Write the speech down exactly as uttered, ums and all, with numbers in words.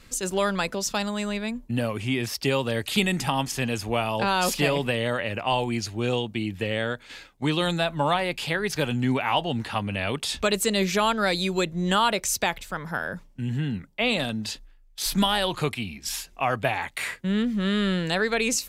Is Lorne Michaels finally leaving? No, he is still there. Kenan Thompson as well, uh, okay. still there and always will be there. We learned that Mariah Carey's got a new album coming out. But it's in a genre you would not expect from her. Mm-hmm. And Smile Cookies are back. Mm-hmm. Everybody's